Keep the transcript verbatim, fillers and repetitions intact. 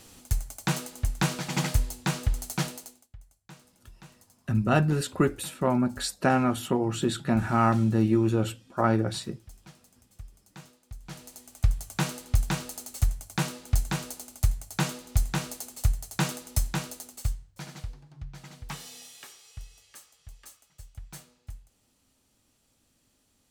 Embedded scripts from external sources can harm the user's privacy.